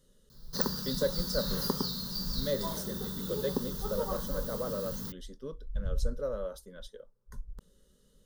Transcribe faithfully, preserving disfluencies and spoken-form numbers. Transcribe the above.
Fins a quinze punts. Mèrits científico-tècnics de la persona que avala la sol·licitud en el centre de destinació.